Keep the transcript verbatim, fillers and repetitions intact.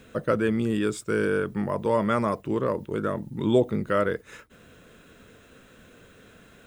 Academie este a doua mea natură, al doilea loc în care